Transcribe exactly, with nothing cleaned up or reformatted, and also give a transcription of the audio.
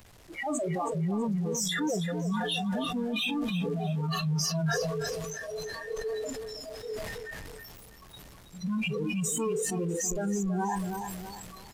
Because I don't know this tool very much, I'm not really sure how to do it. Okay, you can see it's sort of extending that.